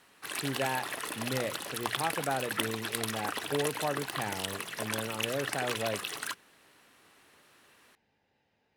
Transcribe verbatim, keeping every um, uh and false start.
to that mix. So they talk about it being in that poor part of town, and then on the other side was like